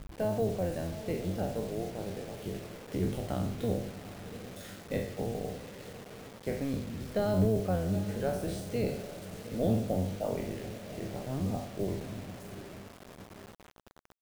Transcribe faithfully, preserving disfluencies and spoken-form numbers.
ギターボーカルじゃなくてギターとボーカルで分けるっていうパターンと、えっと逆にギターボーカルにプラスしてもう一本ギターを入れるっていうパターンが多いと思います。